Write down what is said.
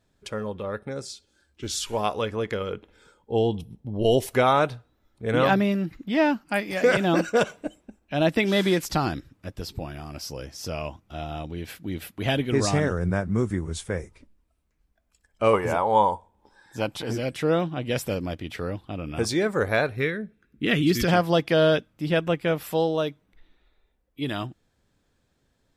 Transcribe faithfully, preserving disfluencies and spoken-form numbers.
Eternal darkness, just swat like like a old wolf god, you know. Yeah, I mean, yeah, I yeah, you know, and I think maybe it's time at this point, honestly. So uh, we've we've we had a good His run. His hair in that movie was fake. Oh yeah, well, is that is that true? I guess that might be true. I don't know. Has he ever had hair? Yeah, he used Did to you... have like a he had like a full like, you know.